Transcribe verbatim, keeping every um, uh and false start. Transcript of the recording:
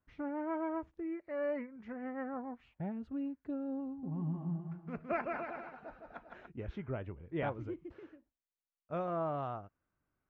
Trust the angels as we go on. Yeah, she graduated. Yeah. That was it. Uh,